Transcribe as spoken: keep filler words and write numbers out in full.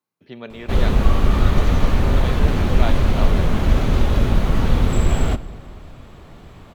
พิมพ์วันนี้หรือยัง